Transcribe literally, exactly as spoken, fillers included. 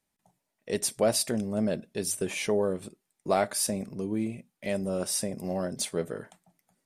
Its western limit is the shore of Lac Saint Louis and the Saint Lawrence River.